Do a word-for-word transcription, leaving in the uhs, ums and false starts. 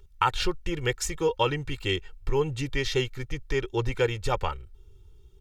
আটষট্টির Mexico অলিম্পিকে bronze জিতে সেই কৃতিত্বের অধিকারী জাপান